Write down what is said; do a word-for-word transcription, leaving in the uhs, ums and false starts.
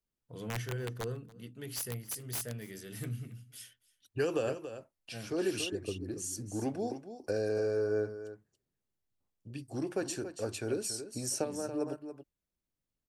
O zaman şöyle yapalım. Gitmek isteyen gitsin, biz seninle gezelim. Ya Ya da da Ha, şöyle bir şey şöyle bir şey yapabiliriz. yapabiliriz. Grubu Grubu eee, eee, bir grup grup açı açı açarız. açarız. İnsanlarla bu İnsanlarla bu